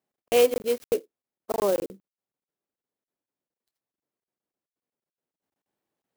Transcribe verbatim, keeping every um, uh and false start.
Ele disse oi.